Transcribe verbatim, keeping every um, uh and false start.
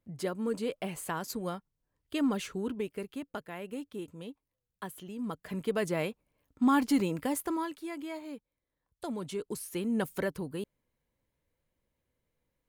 جب مجھے احساس ہوا کہ مشہور بیکر کے پکائے گئے کیک میں اصلی مکھن کے بجائے مارجرین کا استعمال کیا گیا ہے تو مجھے اس سے نفرت ہو گئی۔